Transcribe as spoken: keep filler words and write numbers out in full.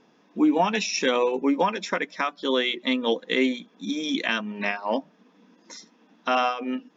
we want to show, we want to try to calculate angle A E M now. Um,